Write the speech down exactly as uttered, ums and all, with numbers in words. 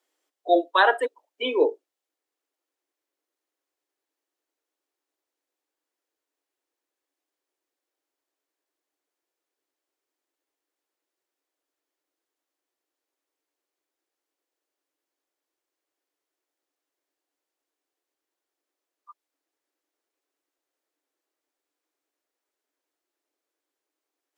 comparte contigo.